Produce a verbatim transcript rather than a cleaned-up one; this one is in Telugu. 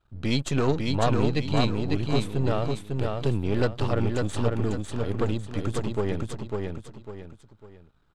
బీచ్లో మా మీదకి మీదకి వస్తున్న పెద్ద నీళ్ల ధారను చూసినప్పుడు భయపడి బిగుసుకుపోయాను.